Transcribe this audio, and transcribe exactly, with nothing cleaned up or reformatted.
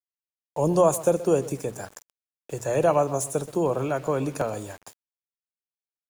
Ondo aztertu etiketak, eta erabat baztertu horrelako elikagaiak.